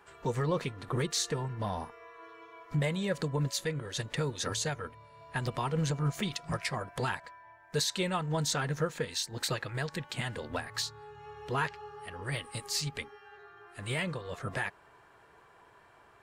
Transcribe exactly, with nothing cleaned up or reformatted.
overlooking the Great Stone Maw. Many of the woman's fingers and toes are severed, and the bottoms of her feet are charred black. The skin on one side of her face looks like a melted candle wax, black and red and seeping, and the angle of her back